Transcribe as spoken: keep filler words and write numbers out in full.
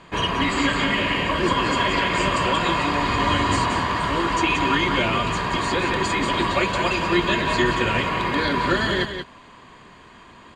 twenty-four points, fourteen rebounds. You said it, he's only played twenty-three minutes here tonight. Yeah, very.